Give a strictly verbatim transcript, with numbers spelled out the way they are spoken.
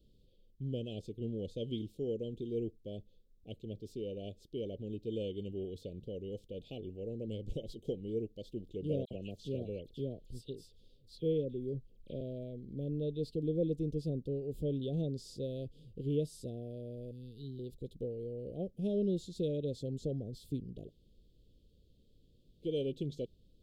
Men A S E Mimosa vill få dem till Europa, akklimatisera, spela på en lite lägre nivå och sen tar det ju ofta ett halvår om de är bra så kommer ju Europas storklubbar ja, att vara nafsar ja, direkt. Ja, precis. Så är det ju. Men det ska bli väldigt intressant att följa hans resa i I F K Göteborg. Och ja, här och nu så ser jag det som sommarens fynd. Det är det tyngsta.